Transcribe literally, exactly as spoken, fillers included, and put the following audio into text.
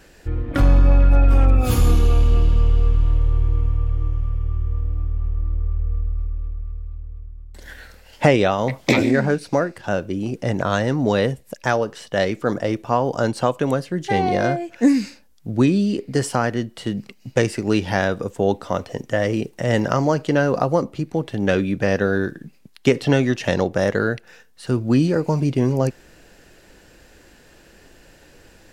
Hey y'all, I'm your host Mark Covey, and I am with Alex today from A P O L Unsolved in West Virginia. Hey. We decided to basically have a full content day, and I'm like, you know, I want people to know you better, get to know your channel better, so we are going to be doing like